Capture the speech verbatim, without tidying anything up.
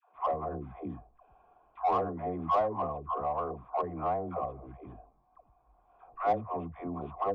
five hundred feet. four hundred eighty-five miles per hour, forty-nine thousand feet. Maximum speed was